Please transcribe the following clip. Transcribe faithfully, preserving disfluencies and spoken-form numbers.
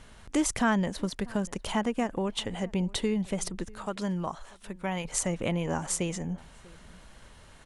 This kindness was because the Kattegat orchard had been too infested with codlin moth for Granny to save any last season.